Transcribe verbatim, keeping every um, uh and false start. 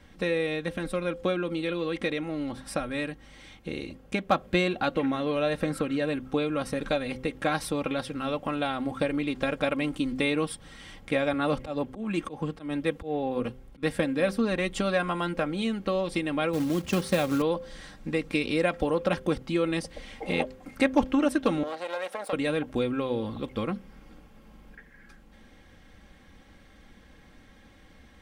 De Defensor del Pueblo, Miguel Godoy, queremos saber eh, qué papel ha tomado la Defensoría del Pueblo acerca de este caso relacionado con la mujer militar Carmen Quinteros, que ha ganado estado público justamente por defender su derecho de amamantamiento. Sin embargo, mucho se habló de que era por otras cuestiones. Eh, ¿Qué postura se tomó desde la Defensoría del Pueblo, doctor?